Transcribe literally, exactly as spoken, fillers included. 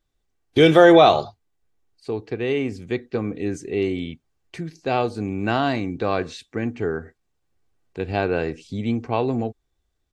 Doing very well. So today's victim is a two thousand nine Dodge Sprinter that had a heating problem.